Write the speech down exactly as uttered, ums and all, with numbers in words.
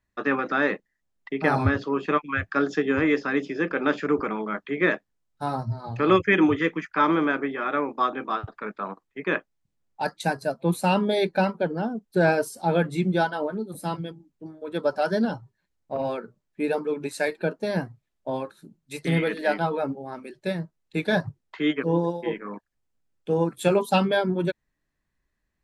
बातें बताए। ठीक है, अब हाँ मैं सोच रहा हूँ मैं कल से जो है ये सारी चीजें करना शुरू करूंगा। ठीक है। हाँ हाँ चलो हाँ। फिर, मुझे कुछ काम है, मैं अभी जा रहा हूँ, बाद में बात करता हूँ। ठीक है। अच्छा अच्छा, तो शाम में एक काम करना, तो अगर जिम जाना हुआ ना तो शाम में तुम मुझे बता देना, और फिर हम लोग डिसाइड करते हैं, और जितने ठीक है, बजे ठीक। जाना होगा हम वहाँ मिलते हैं। ठीक है। ठीक है, तो ठीक है। तो चलो शाम में आप मुझे